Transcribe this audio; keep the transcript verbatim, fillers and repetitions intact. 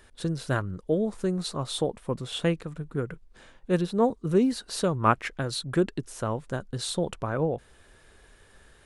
Since then all things are sought for the sake of the good. It is not these so much as good itself that is sought by all.